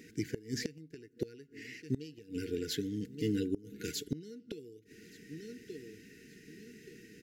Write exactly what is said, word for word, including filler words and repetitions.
diferencias intelectuales millan la relación en algunos casos. No en todos, no en todos.